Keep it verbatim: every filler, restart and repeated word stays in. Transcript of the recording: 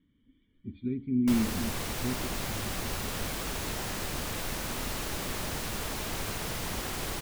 It's late in the evening.